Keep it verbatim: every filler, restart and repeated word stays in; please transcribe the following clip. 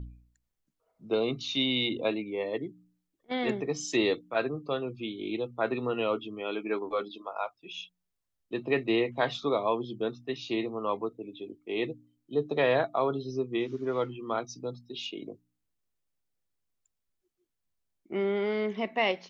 Dante Alighieri. Hum. Letra C, Padre Antônio Vieira, Padre Manuel de Melo e Gregório de Matos. Letra D, Castro Alves, Bento Teixeira e Manuel Botelho de Oliveira. Letra E, Aures de Azevedo, Gregório de Matos e Bento Teixeira. Hum, repete.